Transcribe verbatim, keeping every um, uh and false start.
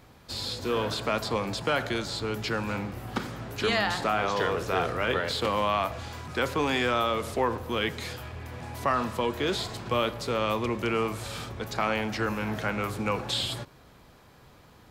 Still, Spätzle and Speck is a German, German yeah. style German of that, right? right? So uh, definitely uh, for like farm focused, but uh, a little bit of Italian, German kind of notes.